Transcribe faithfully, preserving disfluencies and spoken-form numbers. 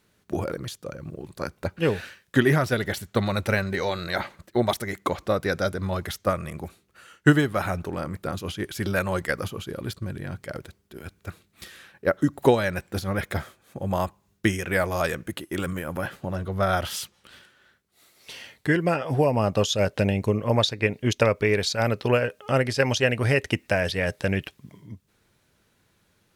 puhelimista ja muuta. Että kyllä ihan selkeästi tuommoinen trendi on ja omastakin kohtaa tietää, että emme oikeastaan niin kuin hyvin vähän tulee mitään sosia- silleen oikeata sosiaalista mediaa käytettyä. Että, ja y- koen, että se on ehkä omaa piiriä laajempikin ilmiö vai olenko väärässä? Kyllä mä huomaan tuossa, että niin kuin omassakin ystäväpiirissä aina tulee ainakin semmoisia niin kuin hetkittäisiä, että nyt